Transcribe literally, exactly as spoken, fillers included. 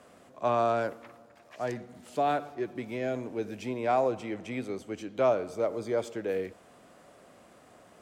Uh, I thought it began with the genealogy of Jesus, which it does. That was yesterday.